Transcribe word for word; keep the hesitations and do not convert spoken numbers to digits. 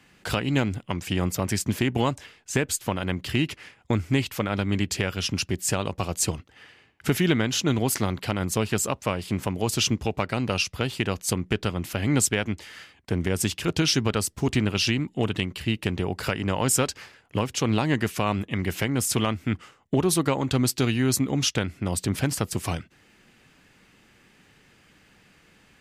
Ukraine am vierundzwanzigsten Februar selbst von einem Krieg und nicht von einer militärischen Spezialoperation. Für viele Menschen in Russland kann ein solches Abweichen vom russischen Propagandasprech jedoch zum bitteren Verhängnis werden. Denn wer sich kritisch über das Putin-Regime oder den Krieg in der Ukraine äußert, läuft schon lange Gefahr, im Gefängnis zu landen oder sogar unter mysteriösen Umständen aus dem Fenster zu fallen.